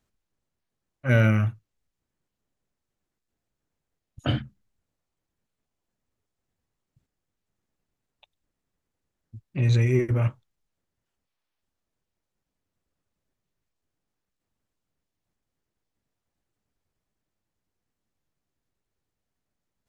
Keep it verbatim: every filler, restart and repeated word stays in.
آه. إيه زي ايه بقى؟